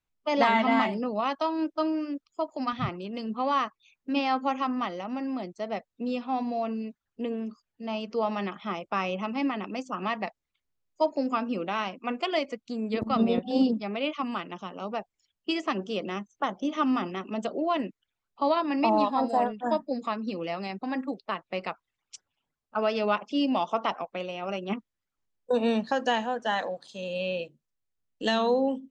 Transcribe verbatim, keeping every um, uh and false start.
แต่หลังทำได้ได้หมันหนูว่าต้องต้องควบคุมอาหารนิดนึงเพราะว่าแมวพอทำหมันแล้วมันเหมือนจะแบบมีฮอร์โมนหนึ่งในตัวมันอะหายไปทำให้มันอะไม่สามารถแบบควบคุมความหิวได้มันก็เลยจะกินเยอะกว่าแมวที่อืมยังไม่ได้ทำหมันนะคะแล้วแบบที่จะสังเกตนะสัตว์ที่ทำหมันอะมันจะอ้วนเพราะว่ามันอ๋อไม่มีฮอร์เข้าใจโมนควบคุค่ะมความหิวแล้วไงเพราะมันถูกตัดไปกับอวัยวะที่หมอเขาตัดออกไปแล้วอะไรเงี้ยอืมอืมเข้าใจเข้าใจโอเคแล้ว